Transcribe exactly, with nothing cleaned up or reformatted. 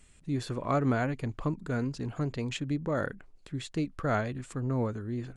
The use of automatic and pump guns in hunting should be barred, through state pride if for no other reason.